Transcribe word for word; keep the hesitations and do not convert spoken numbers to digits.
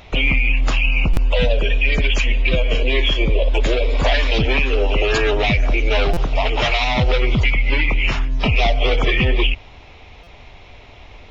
the, uh, the industry definition of what famous is, man. Like, you know, I'm gonna always be me. I'm not just the industry.